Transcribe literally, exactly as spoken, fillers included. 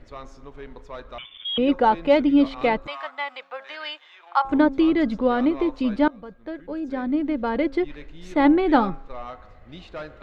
zwanzigsten November zweitausend काके दी शिकायतें कन्नै निबड़दे होए अपना धीरज गुआने ते चीज़ां बदतर होई जाने दे बारे च सहमे दा